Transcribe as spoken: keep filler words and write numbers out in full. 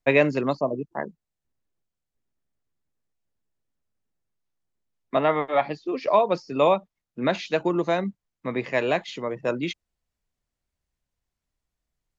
اجي انزل مثلا اجيب حاجه. ما انا ما بحسوش، اه، بس اللي هو المشي ده كله، فاهم، ما بيخلكش ما بيخليش.